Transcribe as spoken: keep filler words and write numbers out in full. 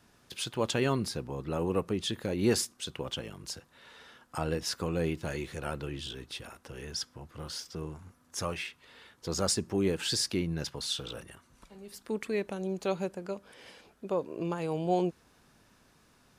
przytłaczające, bo dla Europejczyka jest przytłaczające. Ale z kolei ta ich radość życia to jest po prostu coś, co zasypuje wszystkie inne spostrzeżenia. A nie współczuje pan im trochę tego, bo mają mundur?